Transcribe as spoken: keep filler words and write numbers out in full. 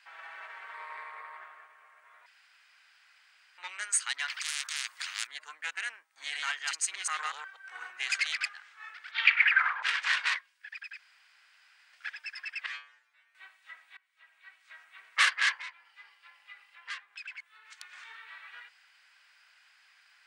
먹는 사냥, 감히 덤벼드는 옛날 짐승이 바로 본대소리입니다.